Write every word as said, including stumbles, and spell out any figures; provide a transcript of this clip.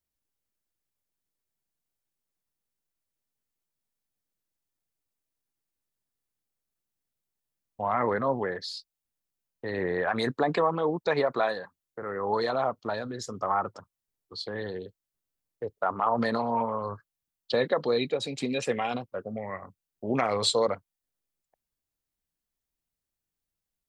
Ah, bueno, pues eh, a mí el plan que más me gusta es ir a playa, pero yo voy a las playas de Santa Marta. Entonces, está más o menos cerca, puede irte hace un fin de semana, está como a una o dos horas.